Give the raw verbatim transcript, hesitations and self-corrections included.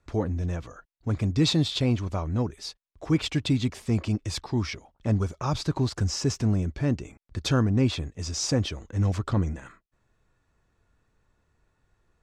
important than ever. When conditions change without notice, quick strategic thinking is crucial. And with obstacles consistently impending, determination is essential in overcoming them.